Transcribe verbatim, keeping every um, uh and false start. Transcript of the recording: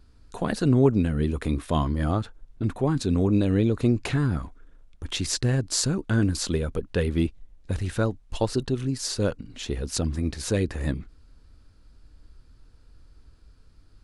Quite an ordinary-looking farmyard, and quite an ordinary-looking cow, but she stared so earnestly up at Davy that he felt positively certain she had something to say to him.